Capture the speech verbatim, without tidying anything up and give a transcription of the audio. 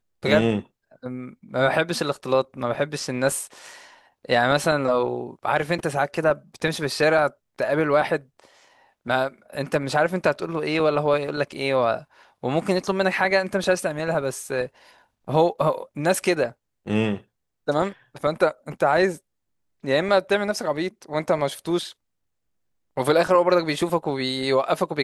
بجد. امم. أم- ما بحبش الاختلاط، ما بحبش الناس. يعني مثلا لو عارف انت ساعات كده بتمشي في الشارع تقابل واحد، ما انت مش عارف انت هتقول له ايه ولا هو يقول لك ايه و... وممكن يطلب منك حاجة انت مش عايز تعملها، بس هو, هو الناس كده. امم. تمام. فانت انت عايز يا اما تعمل نفسك عبيط وانت ما شفتوش، وفي الاخر هو برضك بيشوفك وبيوقفك